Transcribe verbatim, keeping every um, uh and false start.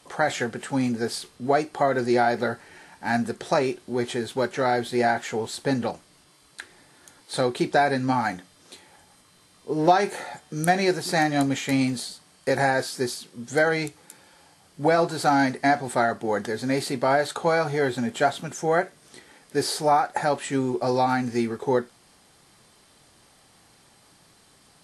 pressure between this white part of the idler and the plate, which is what drives the actual spindle. So keep that in mind. Like many of the Sanyo machines, it has this very well-designed amplifier board. There's an A C bias coil. Here is an adjustment for it. This slot helps you align the record